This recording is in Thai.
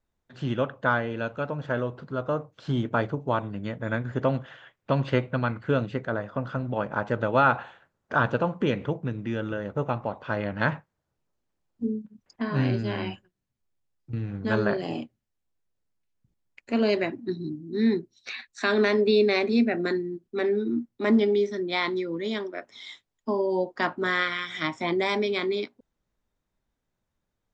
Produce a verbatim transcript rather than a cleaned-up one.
ขี่รถไกลแล้วก็ต้องใช้รถแล้วก็ขี่ไปทุกวันอย่างเงี้ยดังนั้นก็คือต้องต้องเช็คน้ำมันเครื่องเช็คอะไรค่อนข้างบ่อยอาจจะแบบว่าอาจจะต้องเปลี่ยนทุกหนึ่งเดือนเลยเพื่อความปลอดภัยอะนะอืมใช่อืใช่ค่ะมอืมนั่นแหละนั่นแหละก็เลยแบบอือหือครั้งนั้นดีนะที่แบบมันมันมันยังมีสัญญาณอยู่ได้ยังแบบโทรกลับมาหาแฟนได้ไม่งั้นเนี่ย